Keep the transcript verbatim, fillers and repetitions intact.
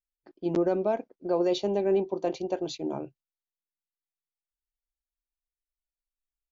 i Nuremberg gaudeixen de gran importància internacional.